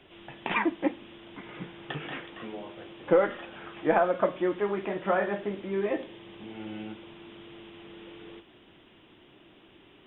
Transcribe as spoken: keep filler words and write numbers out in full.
Kurt, you have a computer we can try the C P U in?